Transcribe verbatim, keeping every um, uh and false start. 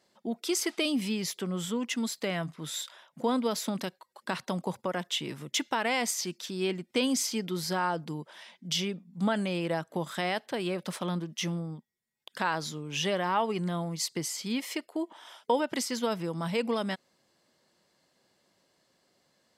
O que se tem visto nos últimos tempos, quando o assunto é cartão corporativo, te parece que ele tem sido usado de maneira correta? E aí eu estou falando de um caso geral e não específico, ou é preciso haver uma regulamentação